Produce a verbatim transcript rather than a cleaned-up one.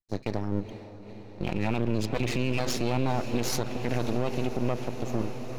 زي كده عندي. يعني أنا بالنسبة لي في ناس ياما لسه فاكرها دلوقتي دي كلها بتحط فول.